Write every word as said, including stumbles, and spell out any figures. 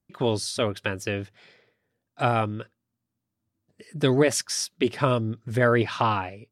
equals so expensive, um, the risks become very high.